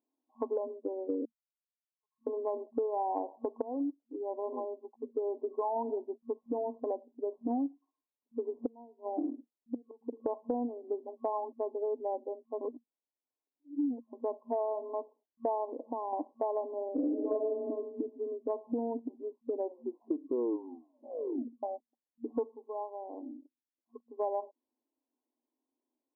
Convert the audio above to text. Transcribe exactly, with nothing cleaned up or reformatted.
problème de criminalité à Stockholm. Il y a vraiment eu beaucoup de, de gangs et de pression sur la population. Parce que justement, ils ont tué beaucoup de personnes et ils ne les ont pas encadrés de la bonne façon. Donc après, notre Stalin et l'immigration qui disent que la il faut pouvoir, euh, faut pouvoir leur